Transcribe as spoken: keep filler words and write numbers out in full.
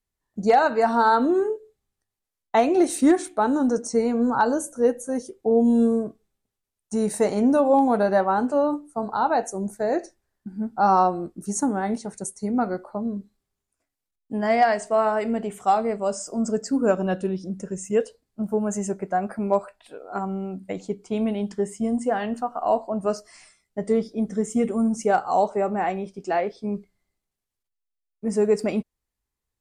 Ja, wir haben eigentlich vier spannende Themen. Alles dreht sich um die Veränderung oder der Wandel vom Arbeitsumfeld. Mhm. Ähm, wie sind wir eigentlich auf das Thema gekommen? Naja, es war immer die Frage, was unsere Zuhörer natürlich interessiert und wo man sich so Gedanken macht, ähm, welche Themen interessieren sie einfach auch und was natürlich interessiert uns ja auch. Wir haben ja eigentlich die gleichen, wie sage ich jetzt mal,